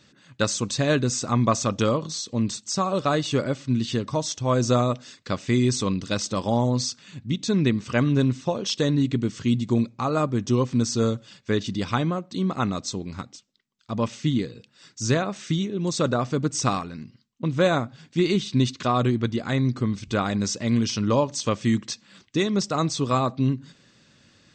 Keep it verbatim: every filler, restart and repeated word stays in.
Das Hotel des Ambassadeurs und zahlreiche öffentliche Kosthäuser, Cafés und Restaurants bieten dem Fremden vollständige Befriedigung aller Bedürfnisse, welche die Heimat ihm anerzogen hat. Aber viel, sehr viel muss er dafür bezahlen. Und wer, wie ich, nicht gerade über die Einkünfte eines englischen Lords verfügt, dem ist anzuraten,